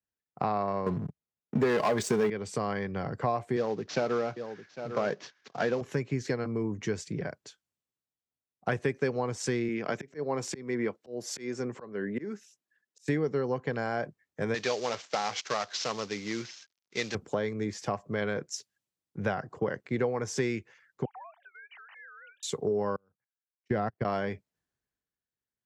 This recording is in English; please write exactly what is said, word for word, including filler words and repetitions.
Um, they obviously they got to sign uh, Caulfield, et cetera. But I don't think he's going to move just yet. I think they want to see. I think they want to see maybe a full season from their youth, see what they're looking at, and they don't want to fast track some of the youth into playing these tough minutes that quick. You don't want to see or Jack Guy